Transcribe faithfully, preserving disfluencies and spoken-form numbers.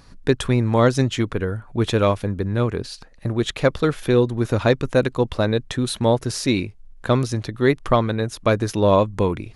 between Mars and Jupiter, which had often been noticed, and which Kepler filled with a hypothetical planet too small to see, comes into great prominence by this law of Bode.